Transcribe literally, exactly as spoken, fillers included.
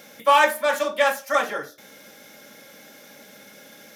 Five special guest treasures.